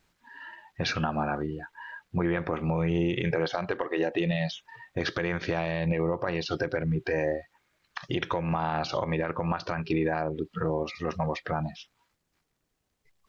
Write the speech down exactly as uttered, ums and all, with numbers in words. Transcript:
Es una maravilla. Muy bien, pues muy interesante porque ya tienes experiencia en Europa y eso te permite ir con más o mirar con más tranquilidad los, los nuevos planes.